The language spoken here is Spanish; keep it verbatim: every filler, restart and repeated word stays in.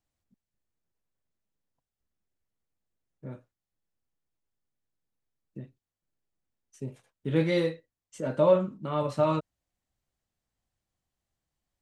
claro, sí, sí. Yo creo que sí, a todos nos ha pasado